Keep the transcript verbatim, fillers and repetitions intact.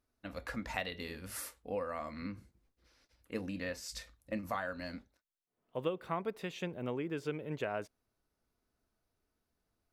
of a competitive or um, elitist environment. Although competition and elitism in jazz